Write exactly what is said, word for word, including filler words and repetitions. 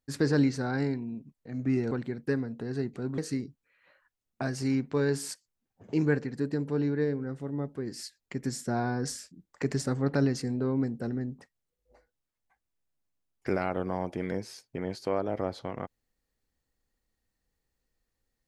especializada en, en video, cualquier tema. Entonces ahí pues ves y así puedes invertir tu tiempo libre de una forma pues que te estás, que te está fortaleciendo mentalmente. Claro, no, tienes, tienes toda la razón.